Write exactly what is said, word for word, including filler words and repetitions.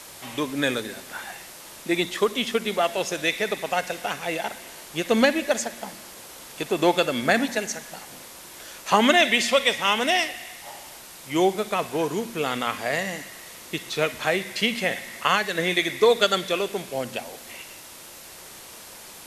डूबने लग जाता है। लेकिन छोटी छोटी बातों से देखें तो पता चलता है हाँ यार ये तो मैं भी कर सकता हूँ, ये तो दो कदम मैं भी चल सकता हूँ। हमने विश्व के सामने योग का वो रूप लाना है कि चल भाई ठीक है आज नहीं लेकिन दो कदम चलो तुम पहुंच जाओगे।